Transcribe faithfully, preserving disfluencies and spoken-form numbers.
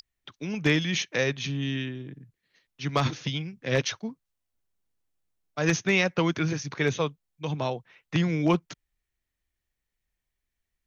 Um deles é de, de marfim ético, mas esse nem é tão interessante porque ele é só normal. Tem um outro